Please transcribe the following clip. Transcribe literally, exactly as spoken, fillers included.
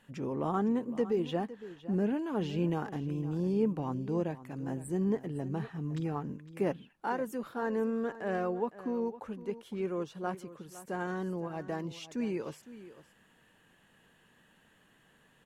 جولان دبیجه مرنا جینا امینی باندورا کمزن لمهمیان گر. ارزو خانم وکو کردکی روجهلاتی کردستان و دانشتوی